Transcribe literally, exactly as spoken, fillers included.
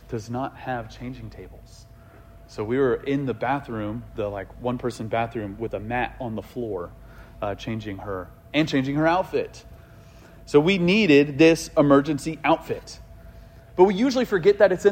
does not have changing tables. So we were in the bathroom, the like one person bathroom with a mat on the floor, uh, changing her and changing her outfit. So we needed this emergency outfit. But we usually forget that it's in